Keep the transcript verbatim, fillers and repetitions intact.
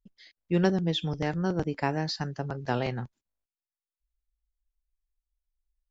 i una de més moderna dedicada a Santa Magdalena.